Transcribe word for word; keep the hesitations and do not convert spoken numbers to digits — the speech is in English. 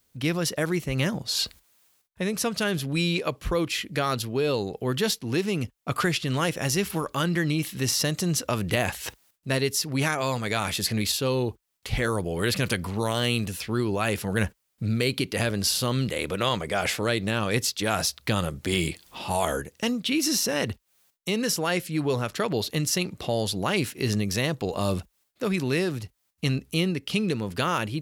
give us everything else. I think sometimes we approach God's will or just living a Christian life as if we're underneath this sentence of death, that it's, we have, oh my gosh, it's going to be so terrible. We're just going to have to grind through life and we're going to make it to heaven someday. But oh my gosh, for right now, it's just going to be hard. And Jesus said, in this life, you will have troubles. And Saint Paul's life is an example of, though he lived in, in the kingdom of God, he